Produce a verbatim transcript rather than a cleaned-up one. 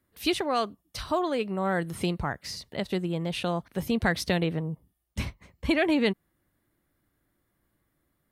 Future World totally ignored the theme parks after the initial, the theme parks don't even, they don't even